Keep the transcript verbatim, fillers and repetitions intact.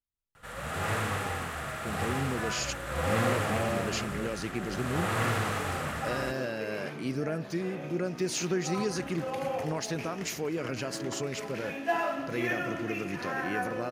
Uma das, uma das cinco melhores equipas do mundo. Uh, e durante, durante esses dois dias aquilo que nós tentámos foi arranjar soluções para, para ir à procura da vitória. E a verdade